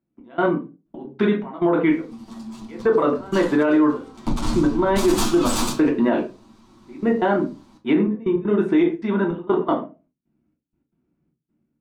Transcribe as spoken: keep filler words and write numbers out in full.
ഞാൻ ഒത്തിരി പണം മുടക്കിയിട്ടും എന്റെ പ്രധാന എതിരാളിയോട് നിർണായക യുദ്ധത്തിൽ നഷ്ടപ്പെട്ടു കഴിഞ്ഞാൽ പിന്നെ ഞാൻ എന്തിന് ഇങ്ങനെ ഒരു സേഫ്റ്റി ഇവനെ നിലനിർത്താം?